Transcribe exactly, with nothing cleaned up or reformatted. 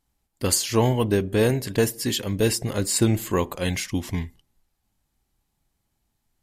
Das Genre der Band lässt sich am besten als Synthrock einstufen.